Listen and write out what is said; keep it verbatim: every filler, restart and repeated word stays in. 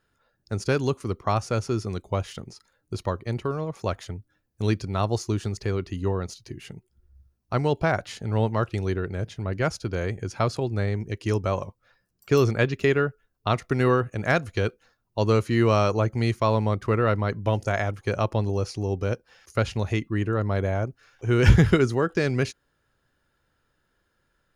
Instead, look for the processes and the questions that spark internal reflection and lead to novel solutions tailored to your institution. I'm Will Patch, Enrollment Marketing Leader at Niche, and my guest today is household name Akil Bello. Akil is an educator, entrepreneur, and advocate, although if you, uh, like me, follow him on Twitter, I might bump that advocate up on the list a little bit. Professional hate reader, I might add, who, who has worked in mission